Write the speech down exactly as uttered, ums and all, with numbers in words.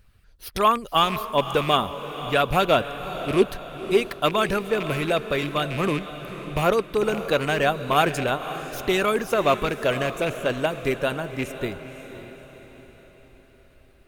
Strong arms of the मा या भागात रुथ एक अवाढव्य महिला पैलवान म्हणून भारोत्तोलन करणाऱ्या मार्जला स्टेरॉईडचा वापर करण्याचा सल्ला देताना दिसते.